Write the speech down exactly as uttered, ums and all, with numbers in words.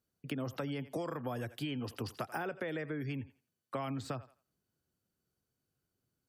ostajien korvaa ja kiinnostusta L P-levyihin, kansa